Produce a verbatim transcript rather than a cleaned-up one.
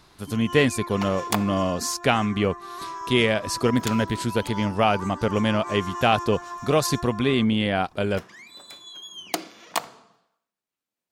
statunitense, con uno scambio che sicuramente non è piaciuto a Kevin Rudd, ma perlomeno ha evitato grossi problemi al